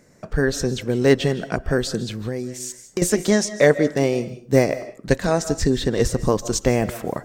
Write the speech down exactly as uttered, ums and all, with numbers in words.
a person's religion, a person's race. It's against everything that the Constitution is supposed to stand for.